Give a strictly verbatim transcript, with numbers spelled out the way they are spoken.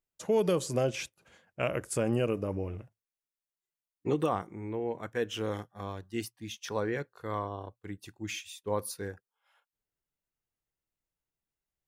расходов, значит, акционеры довольны. Ну да, но опять же, десять тысяч человек при текущей ситуации